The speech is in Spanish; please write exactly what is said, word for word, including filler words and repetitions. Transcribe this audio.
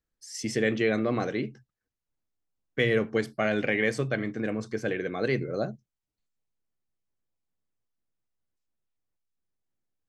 sí serían llegando a Madrid, pero pues para el regreso también tendríamos que salir de Madrid, ¿verdad?